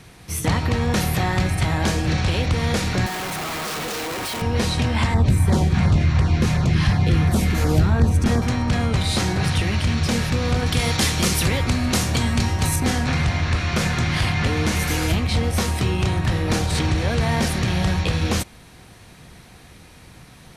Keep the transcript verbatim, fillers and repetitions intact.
Sacrificed how you paid the price. What you wish you had said. It's the lost of emotions, drinking to forget. It's written in the snow. It's the anxious fear purging your last meal. It's